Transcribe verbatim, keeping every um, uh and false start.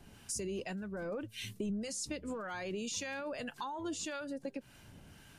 City and the Road, the Misfit Variety Show, and all the shows I think